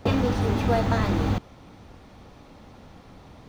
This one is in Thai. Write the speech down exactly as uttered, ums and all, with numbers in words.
ยังมีทีมช่วยป้าอยู่